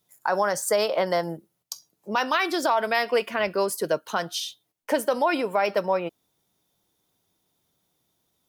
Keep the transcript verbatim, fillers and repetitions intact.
I want to say, and then my mind just automatically kind of goes to the punch. Because the more you write, the more you